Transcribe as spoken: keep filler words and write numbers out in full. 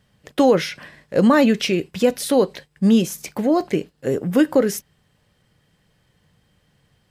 Тож, маючи п'ятсот місць квоти, використати